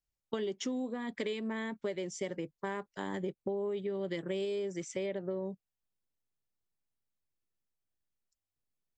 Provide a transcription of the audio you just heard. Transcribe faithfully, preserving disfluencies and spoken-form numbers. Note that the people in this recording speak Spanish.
Con lechuga, crema, pueden ser de papa, de pollo, de res, de cerdo.